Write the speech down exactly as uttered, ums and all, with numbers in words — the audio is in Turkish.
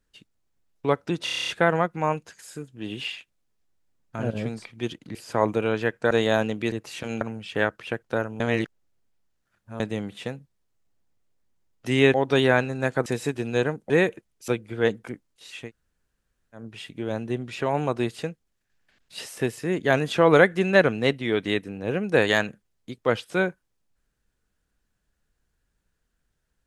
Kulaklığı çıkarmak mantıksız bir iş. Hani Evet. çünkü bir ilk saldıracaklar da yani bir iletişimler mi şey yapacaklar mı demediğim için. Diğer o da yani ne kadar sesi dinlerim ve size güven gü- şey yani bir şey güvendiğim bir şey olmadığı için sesi yani şey olarak dinlerim. Ne diyor diye dinlerim de yani ilk başta